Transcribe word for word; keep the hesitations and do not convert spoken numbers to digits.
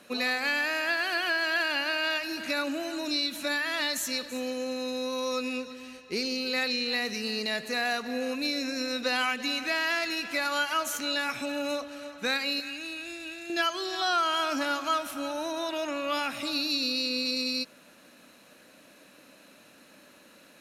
أولئك هم الفاسقون إلا الذين تابوا من بعد ذلك وأصلحوا فإن الله غفور رحيم.